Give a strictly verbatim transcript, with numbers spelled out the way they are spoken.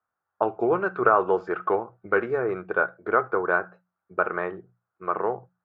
El color natural del zircó varia entre groc daurat, vermell, marró.